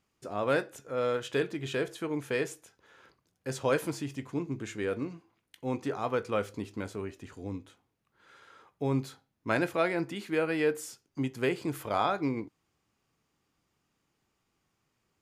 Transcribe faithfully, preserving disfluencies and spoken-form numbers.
Arbeit äh, stellt die Geschäftsführung fest, es häufen sich die Kundenbeschwerden und die Arbeit läuft nicht mehr so richtig rund. Und meine Frage an dich wäre jetzt, mit welchen Fragen